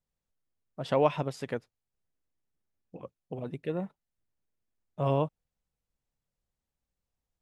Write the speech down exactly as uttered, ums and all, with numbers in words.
اشوحها بس كده. و- وبعد كده. اه.